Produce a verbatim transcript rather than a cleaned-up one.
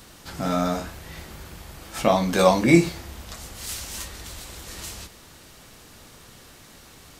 uh, from DeLonghi.